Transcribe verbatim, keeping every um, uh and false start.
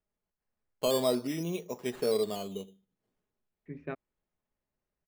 Paolo Maldini o Cristiano Ronaldo? Cristiano.